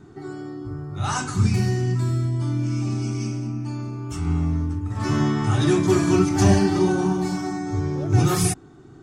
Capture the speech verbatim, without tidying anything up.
qui taglio col coltello una